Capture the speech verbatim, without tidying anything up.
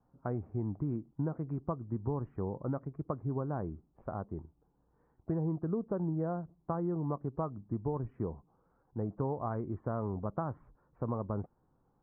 ay hindi nakikipagdiborsyo o nakikipaghiwalay sa atin. Pinahintulutan niya tayong makipagdiborsyo na ito ay isang batas sa mga bansa.